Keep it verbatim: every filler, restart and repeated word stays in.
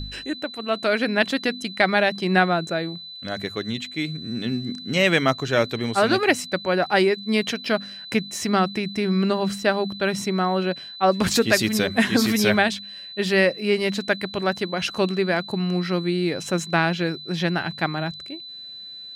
Je to podľa toho, že na čo ťa tí kamaráti navádzajú. Nejaké chodničky? N- neviem, akože, ale to by musel... Ale dobre si to povedal. A je niečo, čo, keď si mal ty, ty mnoho vzťahov, ktoré si mal, že, alebo čo tisíce, tak vním, vnímaš, že je niečo také podľa teba škodlivé, ako mužovi sa zdá, že žena a kamarátky?